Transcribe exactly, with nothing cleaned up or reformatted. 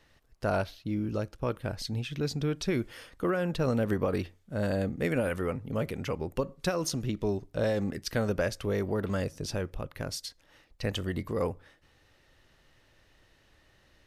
that you like the podcast and he should listen to it too. Go around telling everybody, um, maybe not everyone, you might get in trouble, but tell some people. Um, it's kind of the best way. Word of mouth is how podcasts tend to really grow.